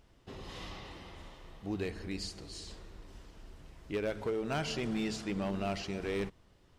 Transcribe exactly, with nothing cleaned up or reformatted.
bude Hristos. Jer ako je u našim mislima, u našim rečima,